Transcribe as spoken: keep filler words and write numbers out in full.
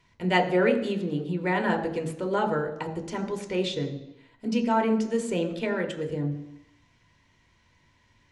And that very evening he ran up against the lover at the temple station, and he got into the same carriage with him.